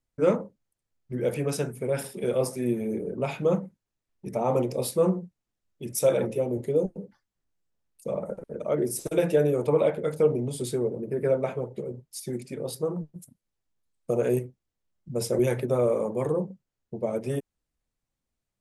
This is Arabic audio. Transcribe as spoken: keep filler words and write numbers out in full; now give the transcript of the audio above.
كده بيبقى فيه مثلا فراخ، آه، قصدي لحمة اتعملت أصلا، اتسلقت يعني وكده. ف اتسلقت يعني يعتبر أك- أكتر من نص سوا، يعني كده كده اللحمة بتقعد تستوي كتير أصلا. فأنا إيه، بسويها كده بره. وبعدين